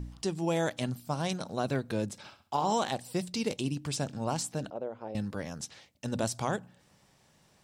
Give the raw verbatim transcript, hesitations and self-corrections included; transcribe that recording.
activewear and fine leather goods, all at fifty to eighty percent less than other high-end brands. And the best part?